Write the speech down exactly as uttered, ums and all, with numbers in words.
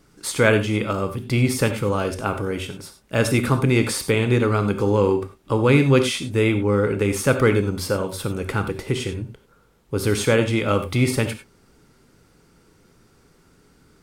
strategy of decentralized operations. As the company expanded around the globe, a way in which they were they separated themselves from the competition was their strategy of decentral